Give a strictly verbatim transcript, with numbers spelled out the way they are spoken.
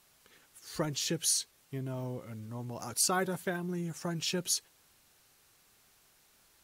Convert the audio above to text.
friendships, you know, normal outside of family friendships.